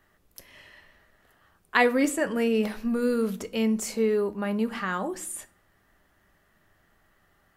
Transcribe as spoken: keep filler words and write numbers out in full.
I recently moved into my new house.